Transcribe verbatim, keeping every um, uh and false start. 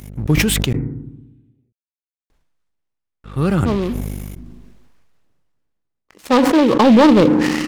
بہٕ چھُس کیٚنٛہہ حٲران.